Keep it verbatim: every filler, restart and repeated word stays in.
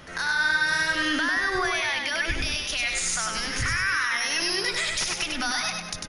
Um, by the way, I go to daycare sometimes. Checking butt.